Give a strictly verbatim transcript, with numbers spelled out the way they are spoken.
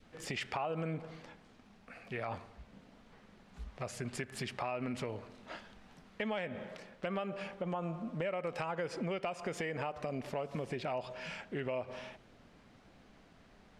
siebzig Palmen, ja, das sind siebzig Palmen so. Immerhin, wenn man, wenn man mehrere Tage nur das gesehen hat, dann freut man sich auch über